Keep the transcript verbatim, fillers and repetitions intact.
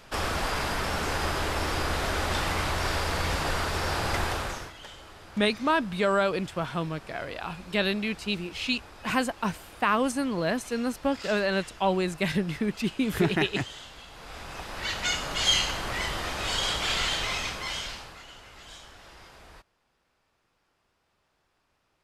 Make my bureau into a homework area. Get a new T V. She has a thousand lists in this book, and it's always get a new T V.